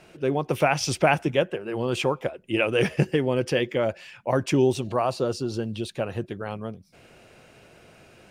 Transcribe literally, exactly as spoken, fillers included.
They want the fastest path to get there. They want a shortcut. You know, they, they want to take uh, our tools and processes and just kind of hit the ground running.